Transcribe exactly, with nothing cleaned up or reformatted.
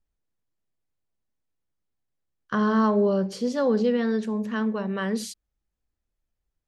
啊，我其实我这边的中餐馆蛮少。